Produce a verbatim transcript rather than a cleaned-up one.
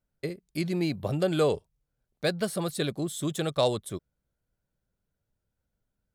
ఇది మీ బంధంలో పెద్ద సమస్యలకు సూచన కావొచ్చు.